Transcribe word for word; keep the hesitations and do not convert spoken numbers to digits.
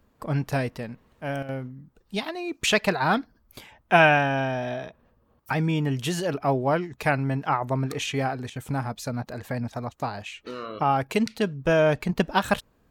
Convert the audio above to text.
اون تايتن أه يعني بشكل عام أه I mean الجزء الأول كان من أعظم الأشياء اللي شفناها بسنة ألفين وثلاثة عشر. آه كنت ب... كنت بآخر